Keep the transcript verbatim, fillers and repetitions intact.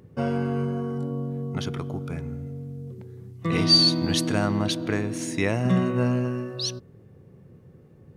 No se preocupen, es nuestra más preciada